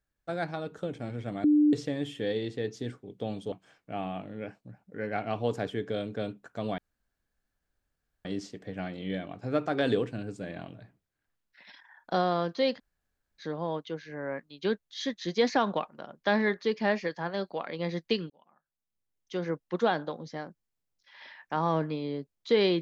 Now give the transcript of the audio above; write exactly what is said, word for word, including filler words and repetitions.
大概它的课程是什么？先学一些基础动作，然然然后才去跟跟钢管一起配上音乐嘛？它的大概流程是怎样的？呃，最时候就是你就是直接上管的，但是最开始它那个管应该是定管，就是不转动先，然后你最